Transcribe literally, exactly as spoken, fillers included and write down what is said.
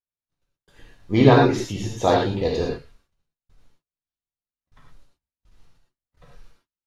Wie lang ist diese Zeichenkette?